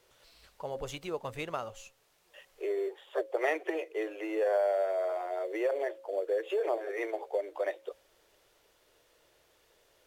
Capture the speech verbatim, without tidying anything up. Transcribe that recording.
como positivo confirmados. Exactamente, el día viernes, como te decía, nos decidimos con, con esto.